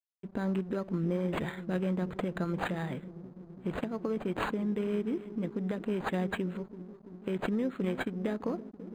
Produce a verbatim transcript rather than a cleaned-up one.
Pangiddwa ku mmeeza bagenda kuteeka mu caayi. Ekyakakobe kye kisembeeri ne kuddako ekya kivu, ekimyufu ne kiddako